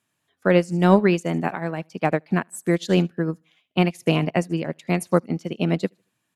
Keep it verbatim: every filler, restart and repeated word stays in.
For it is no reason that our life together cannot spiritually improve and expand as we are transformed into the image of